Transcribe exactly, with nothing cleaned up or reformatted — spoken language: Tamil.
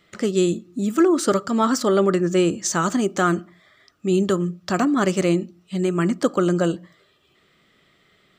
வாழ்க்கையை இவ்வளவு சுருக்கமாக சொல்ல முடிந்ததே சாதனைத்தான். மீண்டும் தடம் மாறுகிறேன், என்னை மன்னித்து கொள்ளுங்கள்.